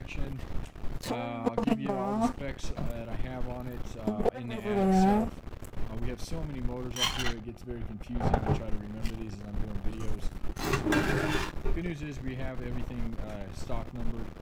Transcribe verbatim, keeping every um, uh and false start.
Uh, I'll give you all the specs that I have on it uh, in the ad itself. Uh, we have so many motors up here, it gets very confusing. I try to remember these as I'm doing videos. The good news is we have everything uh, stock numbered.